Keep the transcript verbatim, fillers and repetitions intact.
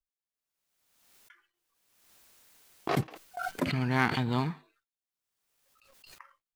Ahora hago